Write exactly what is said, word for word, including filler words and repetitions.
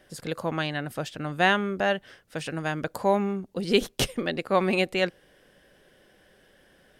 Det skulle komma innan den första november. Första november kom och gick, men det kom inget till.